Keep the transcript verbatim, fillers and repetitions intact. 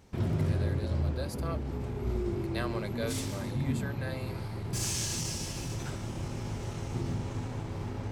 Okay, there it is on my desktop. Now I'm going to go to my username.